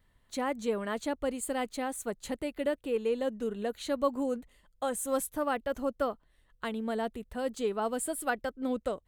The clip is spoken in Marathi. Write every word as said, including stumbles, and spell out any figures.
च्या जेवणाच्या परिसराच्या स्वच्छतेकडं केलेलं दुर्लक्ष बघून अस्वस्थ वाटत होतं आणि मला तिथं जेवावंसंच वाटत नव्हतं.